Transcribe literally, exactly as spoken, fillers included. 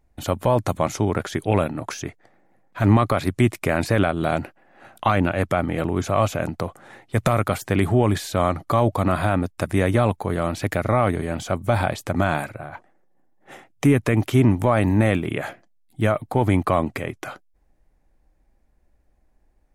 valtavan suureksi olennoksi. Hän makasi pitkään selällään, aina epämieluisa asento, ja tarkasteli huolissaan kaukana häämöttäviä jalkojaan sekä raajojensa vähäistä määrää. Tietenkin vain neljä, ja kovin kankeita.